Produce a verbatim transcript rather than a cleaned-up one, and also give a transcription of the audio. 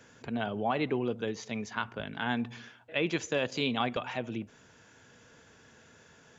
Why did all of those things happen? And age of thirteen, I got heavily